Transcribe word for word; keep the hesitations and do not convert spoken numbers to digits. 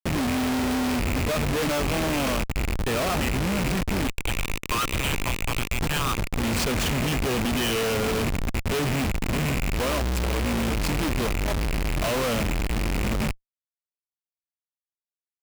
Dorénavant, c'est rare, mais ça suffit pour vider le revenu. Voilà, ça revient un petit peu quoi. Ah ouais.